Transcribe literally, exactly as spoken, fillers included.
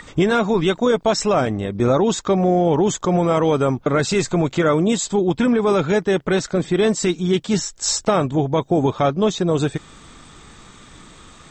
І нагул, якое пасланне беларускаму, рускаму народам, расійскаму кіраўніцтву утрымлівала гэтая прэс-канферэнцыя і які стан двухбаковых адносінаў зафіксаваў?